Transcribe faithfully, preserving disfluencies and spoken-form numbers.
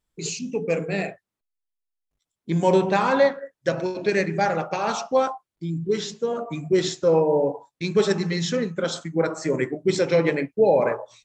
vissuto per me, in modo tale da poter arrivare alla Pasqua in, questo, in, questo, in questa dimensione di trasfigurazione, con questa gioia nel cuore,